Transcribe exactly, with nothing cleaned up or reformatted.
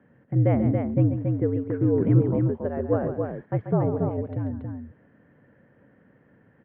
And then, thinking silly, cruel impulses that I was, I saw what I had done.